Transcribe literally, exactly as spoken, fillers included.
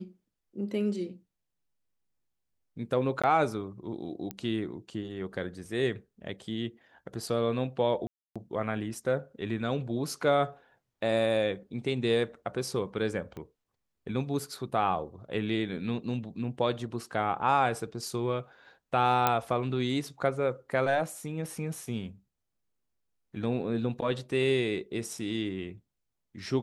entendi. Então, no caso, o, o o que, o que eu quero dizer é que a pessoa ela não pode, o analista, ele não busca é, entender a pessoa, por exemplo. Ele não busca escutar algo. Ele não, não, não pode buscar, ah, essa pessoa tá falando isso por causa que ela é assim, assim, assim. Ele não, ele não pode ter esse